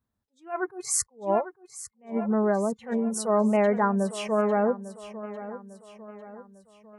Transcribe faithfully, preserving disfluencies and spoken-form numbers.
Did you ever go to school? Did you ever go to school? Marilla, turning the sorrel mare down the shore road.